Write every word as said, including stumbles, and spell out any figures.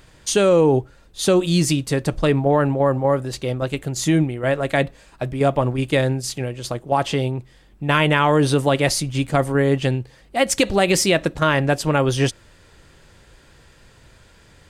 so so easy to to play more and more and more of this game. Like, it consumed me, right? Like, I'd I'd be up on weekends, you know, just like watching nine hours of like S C G coverage, and I'd skip Legacy at the time. That's when I was just